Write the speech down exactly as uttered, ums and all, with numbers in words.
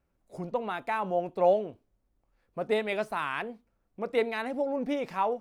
คุณต้องมาเก้าโมงตรงมาเตรียมเอกสารมาเตรียมงานให้พวกรุ่นพี่เขา